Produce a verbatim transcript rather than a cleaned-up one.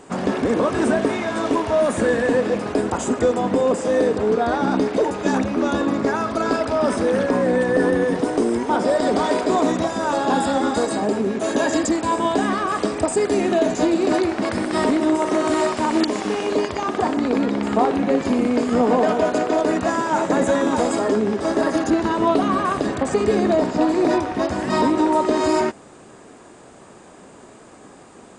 Nem vou dizer que amo você, acho que eu não vou segurar. O Carlinhos vai ligar pra você, mas ele vai te convidar. Mas eu não vou sair pra gente namorar, pra se divertir. E no outro dia Carlinhos vem ligar pra mim, olha o dedinho. Eu vou te convidar, mas eu não vou sair pra gente namorar, pra se divertir. E no outro dia